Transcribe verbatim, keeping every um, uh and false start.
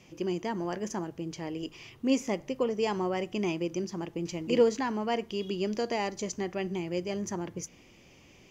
నైవేద్యం అయితే అమ్మవారికి సమర్పించాలి. మీ శక్తి కొలిది అమ్మవారికి నైవేద్యం సమర్పించండి. ఈ రోజున అమ్మవారికి బియ్యంతో తయారు చేసినటువంటి నైవేద్యాలను సమర్పిస్తారు.